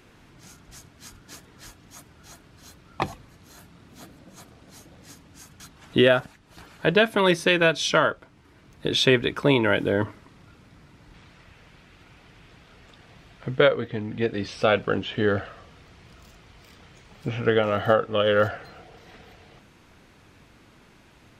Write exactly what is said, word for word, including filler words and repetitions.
Yeah, I definitely say that's sharp. It shaved it clean right there. I bet we can get these sideburns here. This is gonna hurt later.